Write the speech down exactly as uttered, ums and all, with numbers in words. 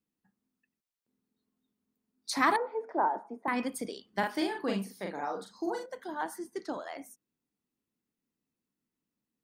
Chad and his class decided today that they are going to figure out who in the class is the tallest.